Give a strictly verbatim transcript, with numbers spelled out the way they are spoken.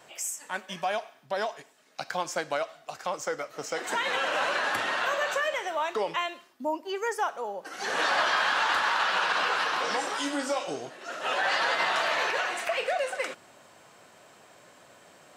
Antibiotic. I can't say bio. I can't say that for sex. Try another one. Oh, try another one. Go on. Um, monkey risotto. Monkey risotto.